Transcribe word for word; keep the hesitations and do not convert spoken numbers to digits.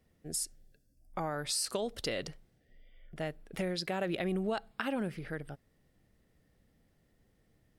are sculpted, that there's got to be, I mean, what, I don't know if you heard about